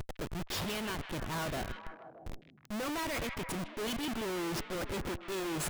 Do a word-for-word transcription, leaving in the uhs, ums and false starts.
that you cannot get out of. No matter if it's in baby blues or if it is